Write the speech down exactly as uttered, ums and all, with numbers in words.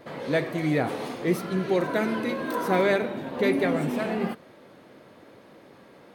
la actividad. Es importante saber que hay que avanzar en